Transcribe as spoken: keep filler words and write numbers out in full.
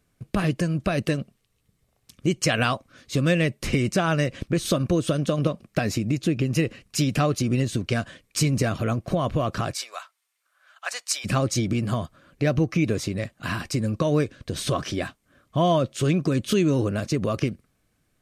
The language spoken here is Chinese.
拜登，拜登，你食老想要呢提早呢要宣布选总统，但是你最近这个自头自面的事件，真正互人看破骹手啊！啊，这自头自面吼，了不起就是呢啊，一两个月就煞去啊！哦，船过水无痕啊，这无要紧。